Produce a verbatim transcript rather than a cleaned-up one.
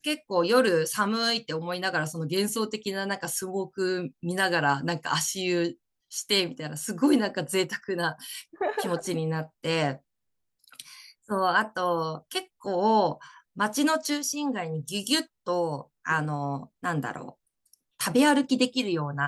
結構夜寒いって思いながら、その幻想的ななんかスモーク見ながら、なんか足湯してみたいな、すごいなんか贅沢な気持ちになって、そう、あと、結構、街の中心街にギュギュッと、あの、なんだろう、食べ歩きできるような